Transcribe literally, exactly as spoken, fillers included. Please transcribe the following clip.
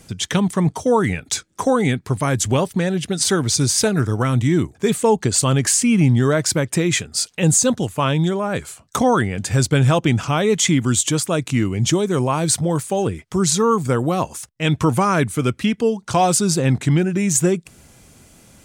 come from Corient. Corient provides wealth management services centered around you. They focus on exceeding your expectations and simplifying your life. Corient has been helping high achievers just like you enjoy their lives more fully, preserve their wealth, and provide for the people, causes, and communities they